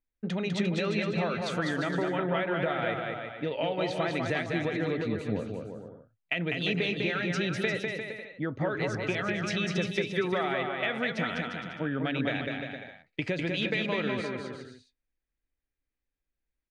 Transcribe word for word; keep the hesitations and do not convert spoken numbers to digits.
twenty-two million parts for your number one ride or die, you'll always find exactly what you're looking for. And with eBay Guaranteed Fit, your part is guaranteed to fit your ride every time or your money back. Because with eBay Motors,